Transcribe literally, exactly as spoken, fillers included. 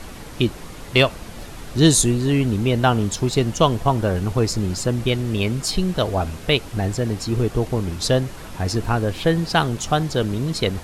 一六，日时日运里面让你出现状况的人会是你身边年轻的晚辈，男生的机会多过女生，还是他的身上穿着明显